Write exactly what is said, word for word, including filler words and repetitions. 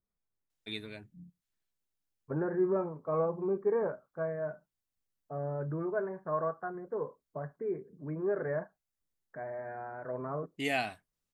gitu kan. Bener sih bang, kalau aku mikirnya kayak eh, dulu kan yang sorotan itu pasti winger ya, kayak Ronaldo, Iya,